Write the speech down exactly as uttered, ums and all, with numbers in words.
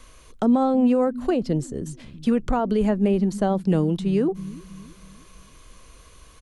Among your acquaintances, he would probably have made himself known to you.